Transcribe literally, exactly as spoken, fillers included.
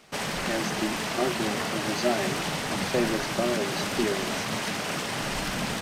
Hence the argument for design, and favors Darwin's theories.